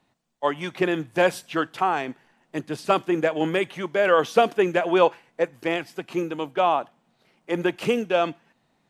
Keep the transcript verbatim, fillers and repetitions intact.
or you can invest your time into something that will make you better or something that will advance the kingdom of God. In the kingdom,